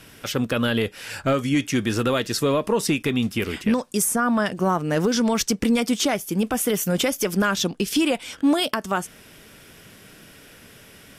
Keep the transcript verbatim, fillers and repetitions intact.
в нашем канале в Ютьюбе. Задавайте свои вопросы и комментируйте. Ну и самое главное, вы же можете принять участие, непосредственное участие в нашем эфире. Мы от вас